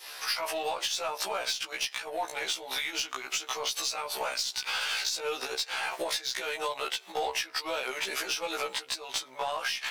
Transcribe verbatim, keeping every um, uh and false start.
Travel Watch Southwest, which coordinates all the user groups across the Southwest, so that what is going on at Morchard Road, if it's relevant to Dilton Marsh,